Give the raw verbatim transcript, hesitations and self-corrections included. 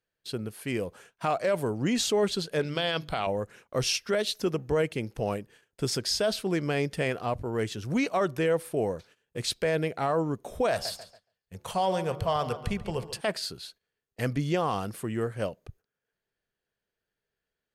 in the field. However, resources and manpower are stretched to the breaking point to successfully maintain operations. We are therefore expanding our request and calling upon the people of Texas and beyond for your help.